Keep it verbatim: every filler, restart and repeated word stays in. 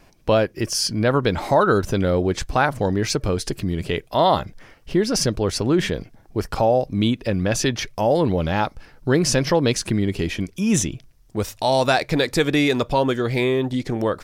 but it's never been harder to know which platform you're supposed to communicate on. Here's a simpler solution. With Call, Meet, and Message all in one app, RingCentral makes communication easy. With all that connectivity in the palm of your hand, you can work